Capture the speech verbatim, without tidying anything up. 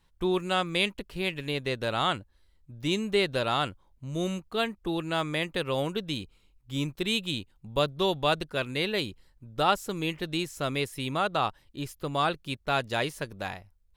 Tournament खेढने दे दरान, दिन दे दरान मुमकन टूर्नामेंट राउंड दी गिनतरी गी बद्धोबद्ध करने लेई दस मिंट दी समें सीमा दा इस्तेमाल कीता जाई सकदा ऐ।